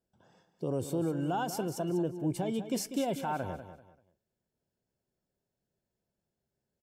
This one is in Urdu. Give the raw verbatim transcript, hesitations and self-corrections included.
تو رسول اللہ صلی اللہ علیہ وسلم نے پوچھا یہ کس کے اشعار ہیں؟